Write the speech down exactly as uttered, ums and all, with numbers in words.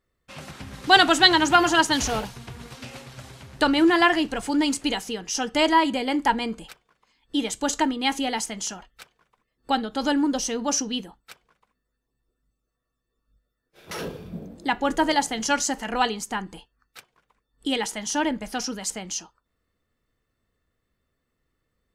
Bueno, pues venga, nos vamos al ascensor. Tomé una larga y profunda inspiración, solté el aire lentamente y después caminé hacia el ascensor. Cuando todo el mundo se hubo subido, la puerta del ascensor se cerró al instante y el ascensor empezó su descenso.